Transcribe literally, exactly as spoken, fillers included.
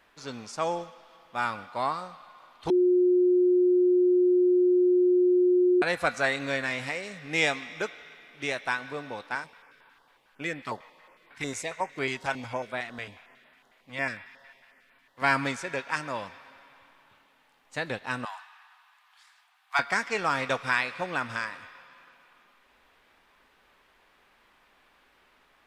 rừng sâu và có thú. Ở đây Phật dạy người này hãy niệm Đức Địa Tạng Vương Bồ Tát liên tục thì sẽ có quỷ thần hộ vệ mình nha. Và mình sẽ được an ổn, sẽ được an ổn. Và các cái loài độc hại không làm hại.